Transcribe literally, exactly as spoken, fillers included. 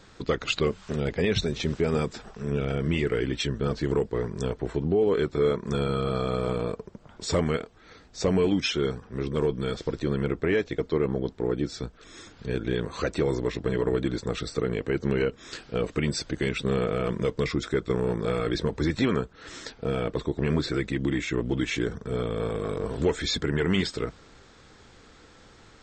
Так что, конечно, чемпионат мира или чемпионат Европы по футболу – это самое, самое лучшее международное спортивное мероприятие, которое могут проводиться, или хотелось бы, чтобы они проводились в нашей стране. Поэтому я, в принципе, конечно, отношусь к этому весьма позитивно, поскольку у меня мысли такие были еще, будучи в офисе премьер-министра.